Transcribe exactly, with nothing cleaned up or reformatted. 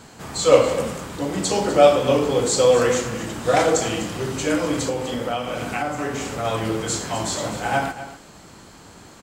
So, when we talk about the local acceleration due to gravity, we're generally talking about an average value of this constant at